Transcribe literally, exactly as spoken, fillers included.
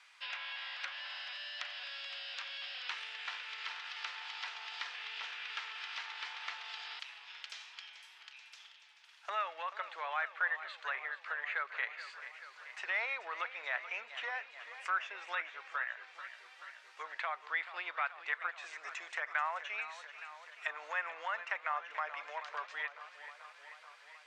Hello and welcome to our live printer display here at Printer Showcase. Today we're looking at inkjet versus laser printer. We're going to talk briefly about the differences in the two technologies and when one technology might be more appropriate